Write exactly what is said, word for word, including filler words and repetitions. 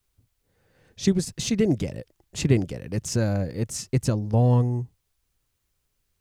She was. She didn't get it. She didn't get it. It's a. It's. It's a long.